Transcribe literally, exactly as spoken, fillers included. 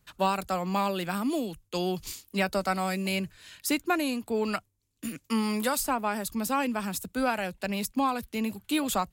vartalon malli vähän muuttuu. Ja tota noin niin, sit mä niin kuin mm, jossain vaiheessa, kun mä sain vähän sitä pyöreyttä, niin sit mua alettiin niin kuin kiusaa